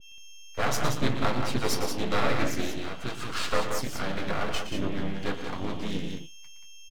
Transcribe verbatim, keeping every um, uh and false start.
Das, was dem Antje das Original gesehen hatte, verstand sie einige Anspielungen der Parodie.